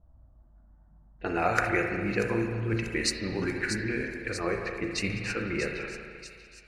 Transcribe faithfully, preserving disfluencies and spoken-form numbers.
Danach werden wiederum nur die besten Moleküle erneut gezielt vermehrt.